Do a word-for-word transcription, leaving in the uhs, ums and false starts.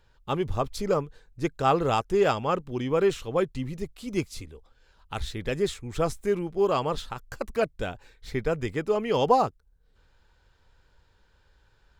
আমি ভাবছিলাম যে কাল রাতে আমার পরিবারের সবাই টিভিতে কি দেখছিল, আর সেটা যে সুস্বাস্থ্যের উপর আমার সাক্ষাৎকারটা, সেটা দেখে তো আমি অবাক!